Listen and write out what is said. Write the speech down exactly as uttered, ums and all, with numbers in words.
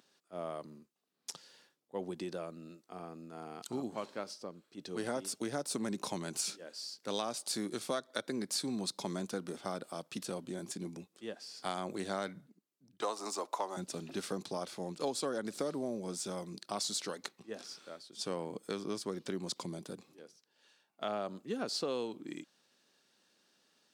um, what we did on on uh, our podcast on P two O P. We had we had so many comments. Yes, the last two. In fact, I think the two most commented we've had are Peter Obi and Tinubu. Yes, um, we had dozens of comments on different platforms. Oh, sorry, and the third one was um, ASUU strike. Yes, ASUU. So those were the three most commented. Yes, um, yeah. So.